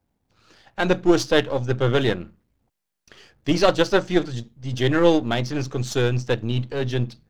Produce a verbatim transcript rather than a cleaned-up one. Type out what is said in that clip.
and the poor state of the pavilion. These are just a few of the general maintenance concerns that need urgent